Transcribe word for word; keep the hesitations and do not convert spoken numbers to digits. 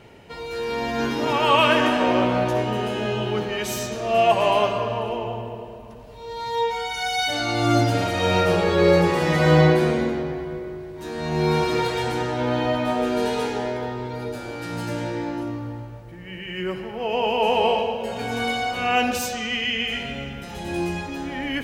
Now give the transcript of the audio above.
Behold and see,